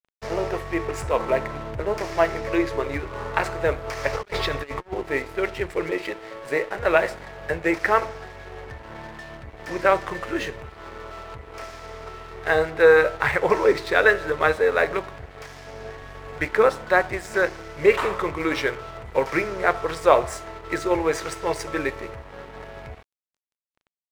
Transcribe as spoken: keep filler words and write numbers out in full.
a lot of people stop. Like a lot of my employees, when you ask them a question, they go, they search information, they analyze, and they come without conclusion. And uh, I always challenge them. I say, like, look, because that is uh, making conclusion or bringing up results is always responsibility.